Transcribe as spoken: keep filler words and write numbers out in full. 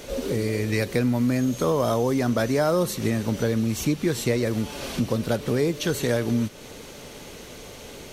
Eh, de aquel momento a hoy han variado, si tiene que comprar el municipio, si hay algún un contrato hecho, si hay algún